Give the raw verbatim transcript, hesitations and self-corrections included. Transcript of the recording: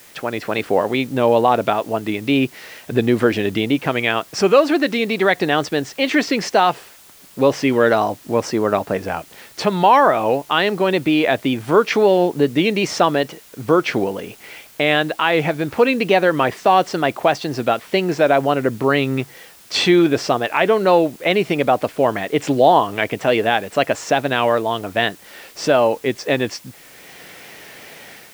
twenty twenty-four. We know a lot about one D and D, the new version of D and D coming out. So those were the D and D Direct announcements. Interesting stuff. We'll see where it all we'll see where it all plays out. Tomorrow, I am going to be at the virtual the D and D Summit virtually, and I have been putting together my thoughts and my questions about things that I wanted to bring to the summit. I don't know anything about the format. It's long, I can tell you that. It's like a seven-hour long event. So it's and it's